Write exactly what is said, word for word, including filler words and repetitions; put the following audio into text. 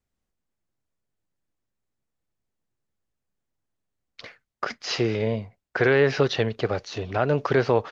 그치. 그래서 재밌게 봤지. 나는 그래서